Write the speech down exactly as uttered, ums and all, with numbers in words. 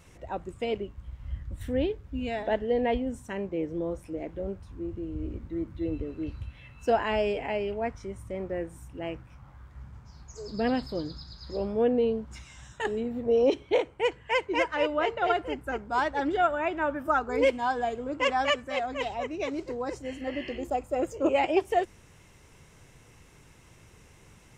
I'll be fairly free. Yeah. But then I use Sundays mostly. I don't really do it during the week. So I, I watch EastEnders like marathon from morning to evening. Yeah, I wonder what it's about. I'm sure right now people are going to now like look it up to say, okay, I think I need to watch this maybe to be successful. Yeah, it's a